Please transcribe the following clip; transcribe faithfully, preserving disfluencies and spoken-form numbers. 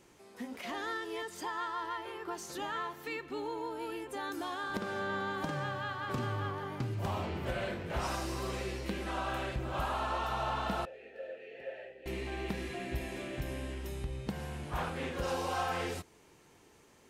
Yn caniatáu gwastraffu bwyd a mai. Ond yn ganrwyd un a'n gwaith ac i glywais